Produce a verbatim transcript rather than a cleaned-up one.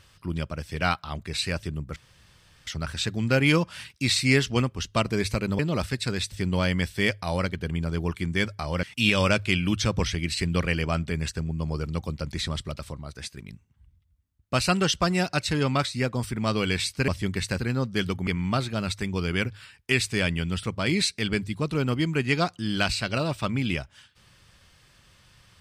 Clooney aparecerá, aunque sea haciendo un personaje secundario, y si es, bueno, pues parte de esta renovación, la fecha de haciendo A M C, ahora que termina The Walking Dead, ahora y ahora que lucha por seguir siendo relevante en este mundo moderno con tantísimas plataformas de streaming. Pasando a España, H B O Max ya ha confirmado el estreno que está estreno del documental que más ganas tengo de ver este año en nuestro país. El veinticuatro de noviembre llega La Sagrada Familia,